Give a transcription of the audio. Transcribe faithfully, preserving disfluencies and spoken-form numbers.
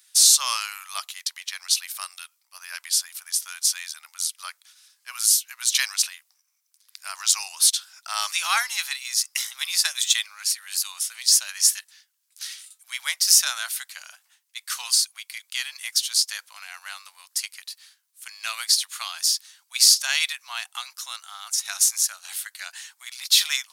so lucky to be generously funded by the A B C for this third season. It was like, it was it was generously uh, resourced. Um, the irony of it is, when you say it was generously resourced, let me just say this, that we went to South Africa because we could get an extra step on our Around the World ticket for no extra price. We stayed at my uncle and aunt's house in South Africa. We literally